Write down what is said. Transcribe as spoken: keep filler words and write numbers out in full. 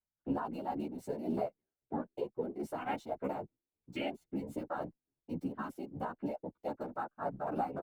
लागी लागी विसरिल्ले पूण एकोणतीसाव्या शेंकड्यात जेम्स प्रिन्सेपान इतिहासीक दाखले उक्ते करपाक हातभार लायलो.